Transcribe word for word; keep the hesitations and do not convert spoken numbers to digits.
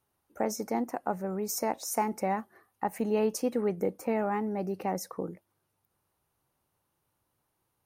President of a research center affiliated with the Tehran Medical School.